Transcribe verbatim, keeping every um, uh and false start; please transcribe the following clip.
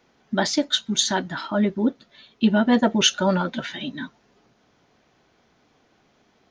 Va ser expulsat de Hollywood i va haver de buscar una altra feina.